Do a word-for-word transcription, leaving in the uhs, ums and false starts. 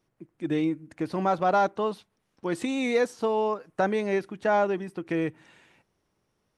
de- que son más baratos. Pues sí, eso también he escuchado, he visto que